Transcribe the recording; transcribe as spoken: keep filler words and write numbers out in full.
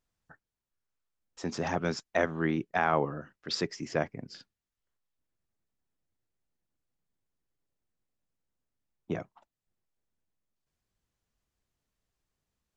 since it happens every hour for sixty seconds. Yeah.